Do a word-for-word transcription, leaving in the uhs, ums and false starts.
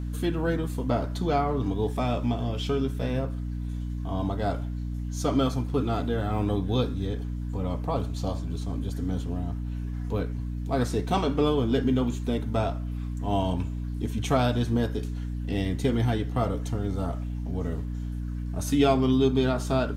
refrigerator for about two hours. I'm gonna go fire up my uh, Shirley Fab. Um, I got something else I'm putting out there. I don't know what yet, but uh, probably some sausage or something just to mess around. But like I said, comment below and let me know what you think about um, if you try this method, and tell me how your product turns out or whatever. I'll see y'all in a little bit outside.